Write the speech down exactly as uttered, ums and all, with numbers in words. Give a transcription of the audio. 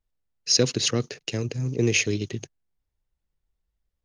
Self-destruct countdown initiated.